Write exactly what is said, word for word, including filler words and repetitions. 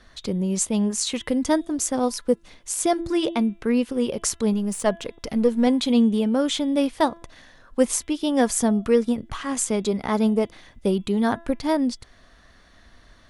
And these things should content themselves with simply and briefly explaining a subject, and of mentioning the emotion they felt, with speaking of some brilliant passage and adding that they do not pretend